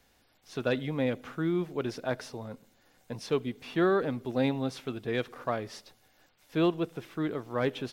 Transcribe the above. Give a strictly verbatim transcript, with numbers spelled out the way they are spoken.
so that you may approve what is excellent, and so be pure and blameless for the day of Christ, filled with the fruit of righteousness